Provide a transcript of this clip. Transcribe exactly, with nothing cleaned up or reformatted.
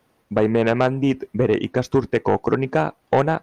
Baimena eman dit bere ikasturteko kronika ona